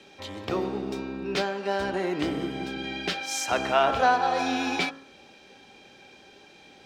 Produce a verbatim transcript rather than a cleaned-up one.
気の流れに逆らい